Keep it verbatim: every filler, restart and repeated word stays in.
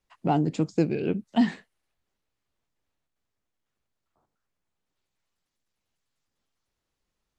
Ben de çok seviyorum.